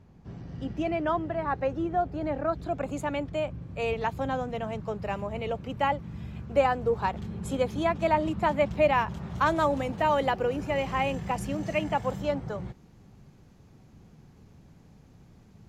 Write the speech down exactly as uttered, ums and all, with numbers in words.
Y tiene nombre, apellido, tiene rostro precisamente en la zona donde nos encontramos, en el hospital de Andújar. Si decía que las listas de espera han aumentado en la provincia de Jaén casi un treinta por ciento,